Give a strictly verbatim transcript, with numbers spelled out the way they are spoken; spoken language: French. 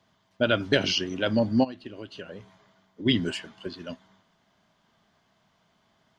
Madame Berger, l'amendement est-il retiré ? Oui, monsieur le président.